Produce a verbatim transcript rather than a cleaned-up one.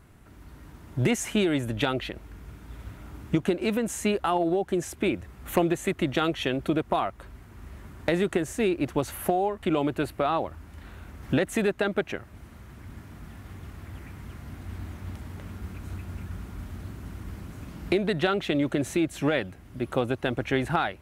This here is the junction. You can even see our walking speed from the city junction to the park. As you can see, it was four kilometers per hour. Let's see the temperature. In the junction, you can see it's red because the temperature is high.